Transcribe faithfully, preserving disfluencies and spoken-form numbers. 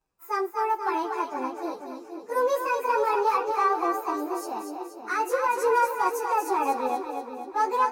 संपूर्णपणे खतरनाक आहे. कृमी संक्रमणને અટકાવવું સહી છે. આજુબાજુમાં સ્વચ્છતા જાળવવી.